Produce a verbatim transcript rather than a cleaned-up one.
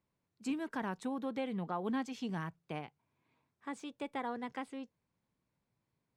ジムからちょうど出るのが同じ日があって、走ってたらお腹すい